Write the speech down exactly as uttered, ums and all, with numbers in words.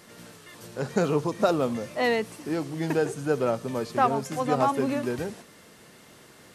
Robotlarla mı? Evet. Yok, bugün ben size bıraktım Ayşegül Hanım. Tamam, siz o zaman bugün